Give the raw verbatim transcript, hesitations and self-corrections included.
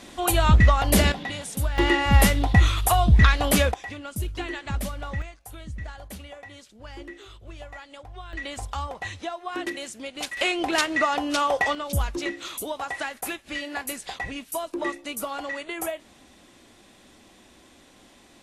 New York gun them this when. Oh, and where you know see Canada gonna with crystal clear this when. Where and you want this, oh, you want this, me this England gun now. Oh no, watch it, oversized clip in this. We first bust the gun with the red.